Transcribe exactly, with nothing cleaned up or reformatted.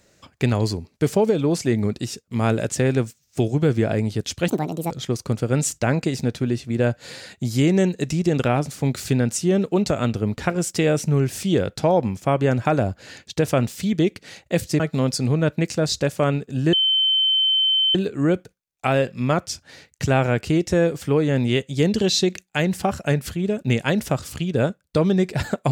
Genauso. Bevor wir loslegen und ich mal erzähle, worüber wir eigentlich jetzt sprechen wollen in dieser Schlusskonferenz, danke ich natürlich wieder jenen, die den Rasenfunk finanzieren, unter anderem Charisteas null vier, Torben, Fabian Haller, Stefan Fiebig, F C Mike neunzehnhundert, Niklas Stefan, Lil, Rip, Al-Matt, Clara Kete, Florian Jendrischik, Einfach ein Frieder, nee, Einfach Frieder, Dominik